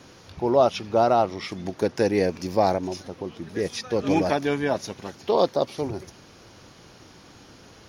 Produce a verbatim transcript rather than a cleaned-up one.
Cu luat și garajul și bucătărie de vară, am avut acolo pe beci, tot. Munca de o viață, practic. Tot, absolut.